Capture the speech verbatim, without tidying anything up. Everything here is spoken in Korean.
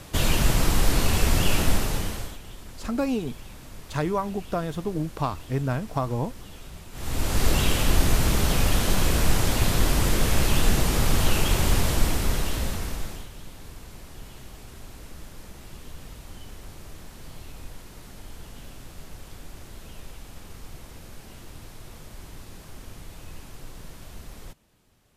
상당히 자유한국당에서도 우파, 옛날 과거